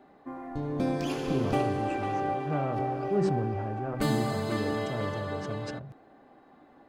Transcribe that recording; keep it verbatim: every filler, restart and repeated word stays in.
立马上去学习。那为什么你还这样义无反顾的在这个商场？